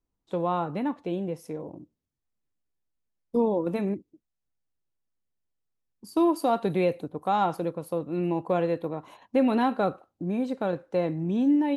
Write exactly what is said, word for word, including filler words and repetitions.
人は出なくていいんですよ。そう、でも、そうそう、あとデュエットとか、それこそ、うん、もうクワルテットが。でもなんか、ミュージカルってみんな